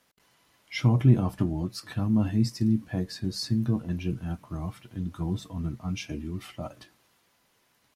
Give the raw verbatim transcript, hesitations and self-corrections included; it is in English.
Shortly afterwards, Kelmer hastily packs his single-engine aircraft and goes on an unscheduled flight.